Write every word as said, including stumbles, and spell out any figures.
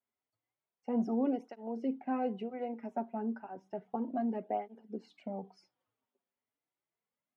Sein Sohn ist der Musiker Julian Casablancas, der Frontmann der Band The Strokes.